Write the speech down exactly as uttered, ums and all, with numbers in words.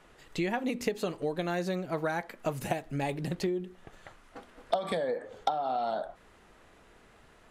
Do you have any tips on organizing a rack of that magnitude? Okay, uh,